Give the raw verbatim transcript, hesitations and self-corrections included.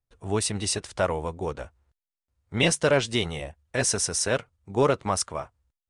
восемьдесят второго года. Место рождения – СССР, город Москва.